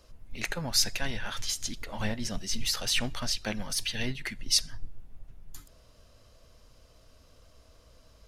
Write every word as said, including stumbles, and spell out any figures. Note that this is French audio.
Il commence sa carrière artistique en réalisant des illustrations principalement inspirées du cubisme.